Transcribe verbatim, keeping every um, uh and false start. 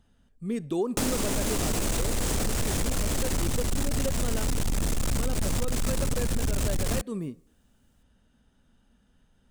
मी दोन किलो बटाटे मागवले आणि तुम्ही फक्त एकच किलो दिलेत मला. मला फसवा विकण्याचा प्रयत्न करताय का काय तुम्ही?